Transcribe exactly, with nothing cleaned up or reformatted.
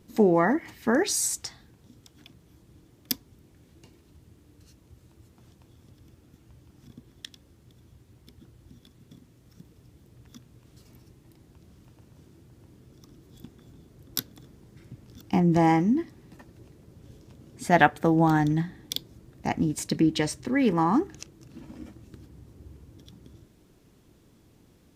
four first, and then set up the one that needs to be just three long.